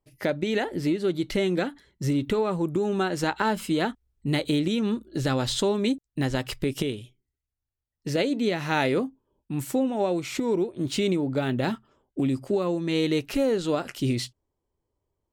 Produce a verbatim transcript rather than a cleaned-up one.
Kabila zilizojitenga zilitoa huduma za afya na elimu za wasomi na za kipekee. Zaidi ya hayo, mfumo wa ushuru nchini Uganda ulikuwa umeelekezwa kihistoria.